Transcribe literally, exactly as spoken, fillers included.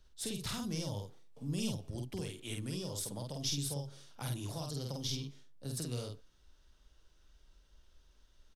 所以他没有没有不对，也没有什么东西说啊，你画这个东西，呃，这个